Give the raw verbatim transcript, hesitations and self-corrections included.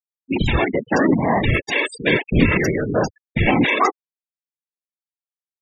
Be sure to turn head, switch interior look, and